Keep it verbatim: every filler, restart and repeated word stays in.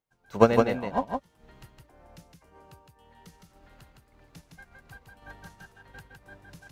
두 번 했네요.